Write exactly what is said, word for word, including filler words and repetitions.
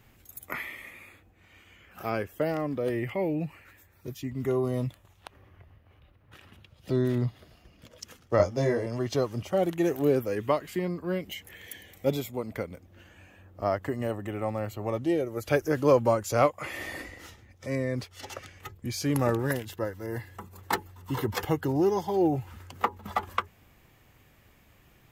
I found a hole that you can go in through right there and reach up and try to get it with a box end wrench. That just wasn't cutting it. Uh, I couldn't ever get it on there. So what I did was take the glove box out, and you see my wrench back there. You could poke a little hole